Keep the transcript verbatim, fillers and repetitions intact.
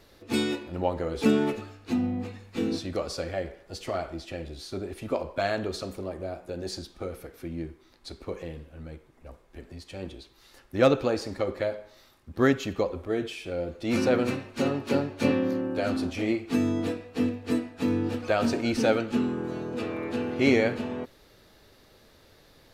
And then one goes, so you've got to say, hey, let's try out these changes. So that if you've got a band or something like that, then this is perfect for you to put in and make, you know, pick these changes. The other place in Coquette, bridge, you've got the bridge, uh, D seven, dun, dun, dun, down to G, down to E seven. Here,